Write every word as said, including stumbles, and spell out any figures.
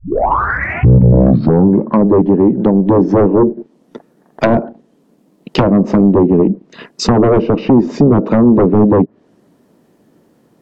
nos angles en degrés, donc de zéro à quarante-cinq degrés. Si on va rechercher ici notre angle de vingt degrés,